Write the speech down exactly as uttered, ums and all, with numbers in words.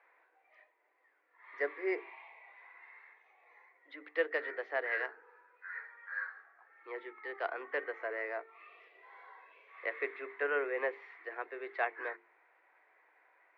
जब भी जुपिटर का जो दशा रहेगा या जुपिटर का अंतर दशा रहेगा या फिर जुपिटर और वेनस जहाँ पे भी चार्ट में